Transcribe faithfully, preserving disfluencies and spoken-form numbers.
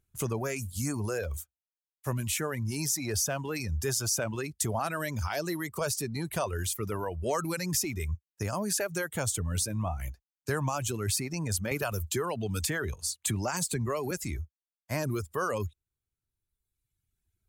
for the way you live. From ensuring easy assembly and disassembly to honoring highly requested new colors for their award-winning seating, they always have their customers in mind. Their modular seating is made out of durable materials to last and grow with you. And with Burrow,